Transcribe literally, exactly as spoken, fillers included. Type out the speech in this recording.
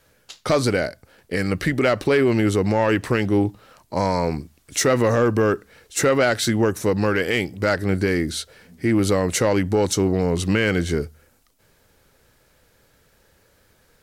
because of that. And the people that played with me was Amari Pringle, um, Trevor Herbert. Trevor actually worked for Murder Incorporated back in the days. He was um, Charlie Baltimore's manager.